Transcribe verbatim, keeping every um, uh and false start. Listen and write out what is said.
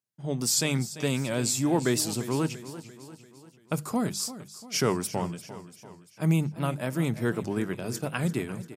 hold the same thing as your basis of religion. Of course, Sho responded. I mean, not every empirical believer does, but I do.